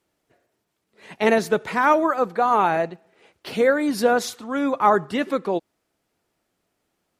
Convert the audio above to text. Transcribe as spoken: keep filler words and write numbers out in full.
And as the power of God carries us through our difficulties,